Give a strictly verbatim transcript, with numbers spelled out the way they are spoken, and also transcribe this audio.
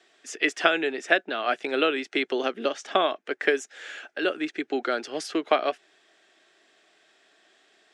it's, it's turned on its head now. I think a lot of these people have lost heart because a lot of these people go into hospital quite often.